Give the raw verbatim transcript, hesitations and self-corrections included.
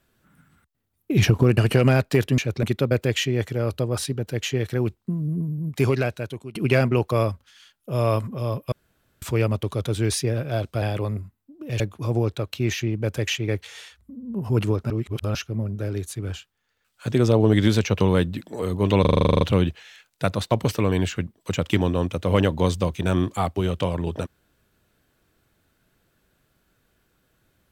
És akkor, hogyha már áttértünk esetleg itt a betegségekre, a tavaszi betegségekre, úgy, ti hogy láttátok, úgy, úgy ámblok a, a, a, a folyamatokat az őszi árpáron, ha voltak késői betegségek, hogy volt már úgy, Balaska, mondd el, légy szíves. Hát igazából még visszacsatolva egy gondolatra, hogy tehát azt tapasztalom én is, hogy, bocsánat, kimondom, tehát a hanyaggazda, aki nem ápolja a tarlót, nem